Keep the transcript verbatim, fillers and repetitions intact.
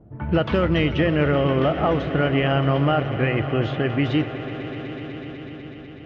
L'Attorney General australiano Mark Dreyfus visit